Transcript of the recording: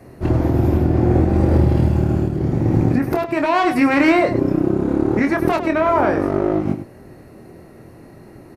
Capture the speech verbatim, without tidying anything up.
Use your fucking eyes, you idiot! Use your fucking eyes!